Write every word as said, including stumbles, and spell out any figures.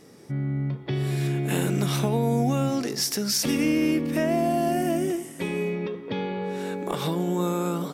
And the whole world is still sleeping. My whole world